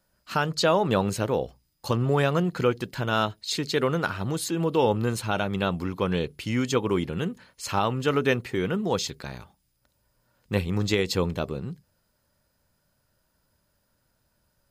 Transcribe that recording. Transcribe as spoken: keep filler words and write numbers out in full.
한자어 명사로 겉모양은 그럴듯하나 실제로는 아무 쓸모도 없는 사람이나 물건을 비유적으로 이루는 사음절로 된 표현은 무엇일까요? 네, 이 문제의 정답은